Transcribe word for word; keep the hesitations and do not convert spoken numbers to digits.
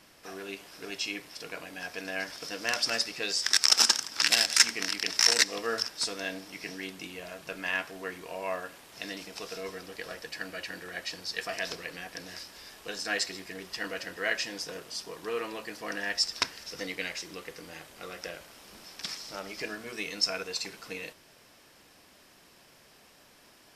for really, really cheap. Still got my map in there. But the map's nice because maps you can you can fold them over, so then you can read the uh, the map of where you are, and then you can flip it over and look at like the turn-by-turn directions if I had the right map in there. But it's nice because you can read the turn-by-turn directions. That's what road I'm looking for next. But then you can actually look at the map. I like that. Um, you can remove the inside of this too to clean it.